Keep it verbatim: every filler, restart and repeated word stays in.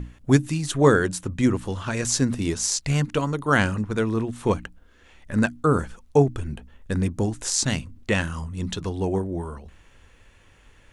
With these words, the beautiful Hyacinthia stamped on the ground with her little foot, and the earth opened, and they both sank down into the lower world.